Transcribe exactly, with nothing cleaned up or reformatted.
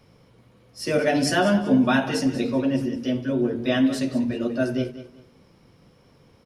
Se organizaban combates entre jóvenes del templo golpeándose con pelotas de